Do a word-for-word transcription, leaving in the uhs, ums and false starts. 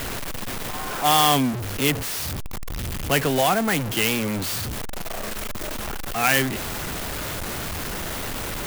Um, it's like a lot of my games, I